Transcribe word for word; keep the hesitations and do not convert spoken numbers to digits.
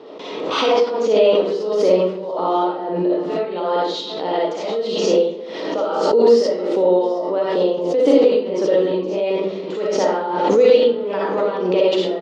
headhunting, resourcing for our um, very large uh, technology team, but also for working specifically in sort of LinkedIn, Twitter, really that broad engagement.